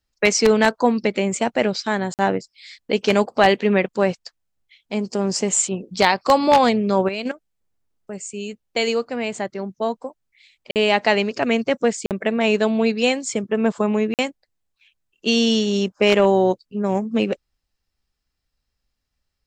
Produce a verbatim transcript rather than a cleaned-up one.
Ha sido una competencia pero sana, ¿sabes? De quién ocupar el primer puesto. Entonces, sí, ya como en noveno, pues sí, te digo que me desaté un poco. Eh, académicamente, pues siempre me ha ido muy bien, siempre me fue muy bien. Y, pero no, me iba-